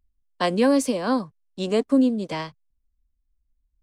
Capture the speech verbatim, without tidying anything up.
안녕하세요. 이내폼입니다.